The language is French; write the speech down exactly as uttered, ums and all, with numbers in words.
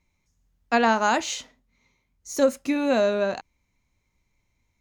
à l'arrache. Sauf que... Euh,